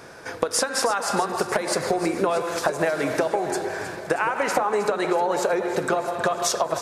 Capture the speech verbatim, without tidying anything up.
But since last month, the price of home eating oil has nearly doubled. The average family in Donegal is out the guts of a